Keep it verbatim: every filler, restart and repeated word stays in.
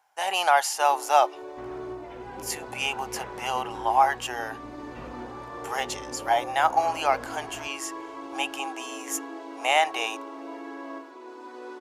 setting ourselves up to be able to build larger bridges, right? Not only are countries making these mandates